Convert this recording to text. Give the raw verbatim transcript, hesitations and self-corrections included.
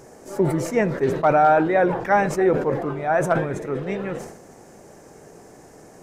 suficientes para darle alcance y oportunidades a nuestros niños